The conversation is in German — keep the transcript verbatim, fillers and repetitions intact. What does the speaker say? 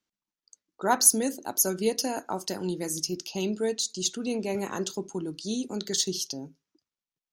Grub-Smith absolvierte auf der Universität Cambridge die Studiengänge Anthropologie und Geschichte.